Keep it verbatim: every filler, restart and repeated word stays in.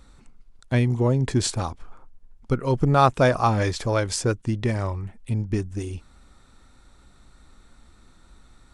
I am going to stop, but open not thy eyes till I have set thee down and bid thee.